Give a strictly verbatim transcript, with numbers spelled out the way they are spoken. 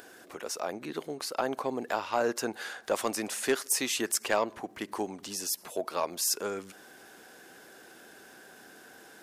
für das Eingliederungseinkommen erhalten. Davon sind vierzig jetzt Kernpublikum dieses Programms.